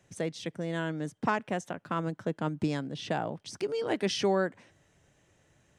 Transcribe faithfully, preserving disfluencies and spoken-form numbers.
website, strictly anonymous podcast dot com, and click on Be on the Show. Just give me like a short